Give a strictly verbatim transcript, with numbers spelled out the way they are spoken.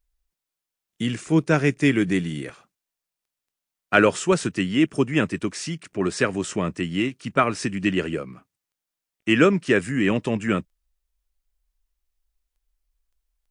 Il faut arrêter le délire. Alors soit ce théier produit un thé toxique pour le cerveau, soit un théier qui parle, c'est du délirium. Et l'homme qui a vu et entendu un